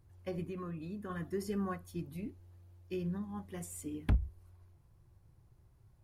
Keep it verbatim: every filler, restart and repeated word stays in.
Elle est démolie dans la deuxième moitié du et non remplacée.